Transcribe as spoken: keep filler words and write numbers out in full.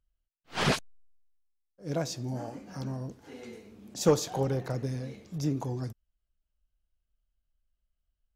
江良市もあの少子高齢化で人口が